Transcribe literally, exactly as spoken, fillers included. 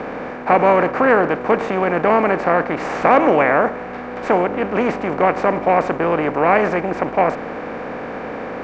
How about a clear that puts you in a dominance hierarchy somewhere, so at least you've got some possibility of rising, some possibility